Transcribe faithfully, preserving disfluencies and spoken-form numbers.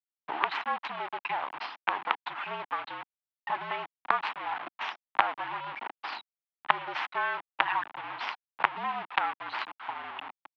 research to make accounts by Doctor Fleabody had made both lights by the hundreds, and disturbed the happiness of many fathers and families.